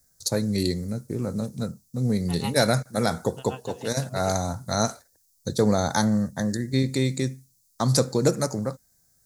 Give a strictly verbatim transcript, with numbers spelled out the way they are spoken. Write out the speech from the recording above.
xay nghiền, nó kiểu là nó nó, nó nghiền nhuyễn ra đó, nó làm cục cục cục đó. À, đó. Nói chung là ăn ăn cái cái cái cái ẩm thực của Đức nó cũng rất